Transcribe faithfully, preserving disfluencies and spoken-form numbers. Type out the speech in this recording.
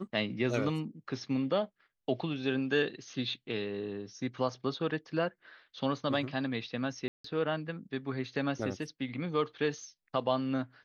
Yani Evet. yazılım kısmında okul üzerinde C, e, C++ öğrettiler. Sonrasında Hı ben hı. kendim H T M L C S S öğrendim ve bu H T M L Evet. C S S bilgimi WordPress tabanlı